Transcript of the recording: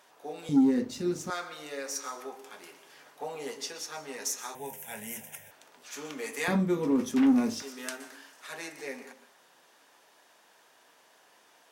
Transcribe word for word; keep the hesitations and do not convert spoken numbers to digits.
공이 칠삼이 사구팔일 공이 칠삼이 사구팔일 주 메디안벽으로 주문하시면 할인된